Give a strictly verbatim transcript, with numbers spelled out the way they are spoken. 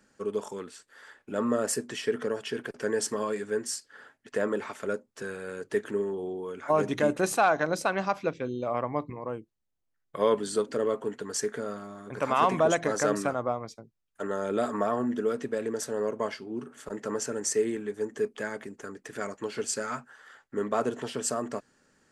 رضا خالص. لما سبت الشركة رحت شركة تانية اسمها اي ايفنتس، بتعمل حفلات آه، تكنو اه، والحاجات دي دي. كانت لسه كان لسه عاملين حفله في الاهرامات من قريب. اه بالظبط، انا بقى كنت ماسكها، انت كانت حفلة معاهم تكنو بقالك اسمها كام زمنة. سنه بقى مثلا؟ انا لا معاهم دلوقتي بقى لي مثلا اربع شهور. فانت مثلا سي الايفنت بتاعك انت متفق على اتناشر ساعة، من بعد ال اتناشر ساعة انت